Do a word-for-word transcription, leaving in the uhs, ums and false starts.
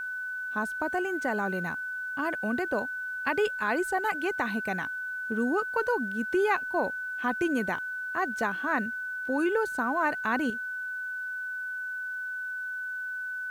ᱦᱟᱥᱯᱟᱛᱟᱞᱤᱧ ᱪᱟᱞᱟᱣ ᱞᱮᱱᱟ ᱟᱨ ᱚᱸᱰᱮ ᱫᱚ ᱟᱹᱰᱤ ᱟᱹᱲᱤᱥᱟᱱᱟᱜ ᱜᱮ ᱛᱟᱦᱮᱸ ᱠᱟᱱᱟ ᱾ ᱨᱩᱣᱟᱹᱜ ᱠᱚᱫᱚ ᱜᱤᱛᱤᱡᱼᱟᱜ ᱠᱚ ᱦᱟᱹᱴᱤᱧ ᱮᱫᱟ ᱟᱨ ᱡᱟᱦᱟᱱ ᱯᱳᱭᱞᱳ ᱥᱟᱸᱣᱟᱨ ᱟᱹᱨᱤ